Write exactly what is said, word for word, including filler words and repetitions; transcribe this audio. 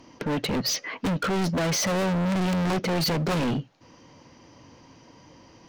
operatives increased by several million liters a day.